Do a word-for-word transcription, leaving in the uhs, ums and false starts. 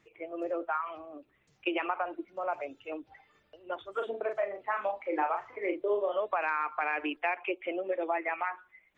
este número tan que llama tantísimo la atención. Nosotros siempre pensamos que la base de todo, ¿no?, para, para evitar que este número vaya más,